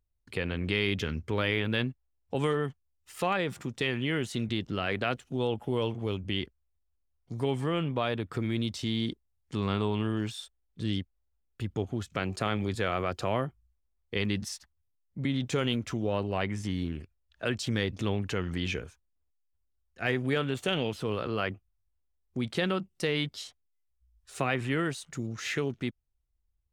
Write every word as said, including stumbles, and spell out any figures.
can engage and play. And then over five to ten years, indeed, like that world world will be governed by the community, the landowners, the people who spend time with their avatar. And it's really turning toward like the ultimate long-term vision. I we understand also like we cannot take five years to show people